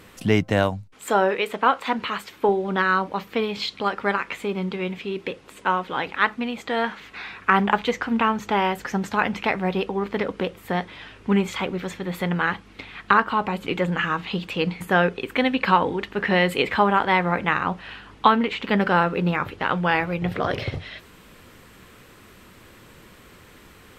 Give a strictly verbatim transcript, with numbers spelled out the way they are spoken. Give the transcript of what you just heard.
later. So it's about ten past four now. I've finished like relaxing and doing a few bits of like admin stuff, and I've just come downstairs because I'm starting to get ready all of the little bits that we need to take with us for the cinema. Our car basically doesn't have heating, so it's going to be cold because it's cold out there right now. I'm literally going to go in the outfit that I'm wearing of like